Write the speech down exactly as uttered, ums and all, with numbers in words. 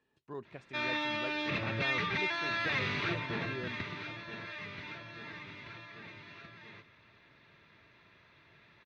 Broadcasting legend Rachel Maddow, glittering down the podium.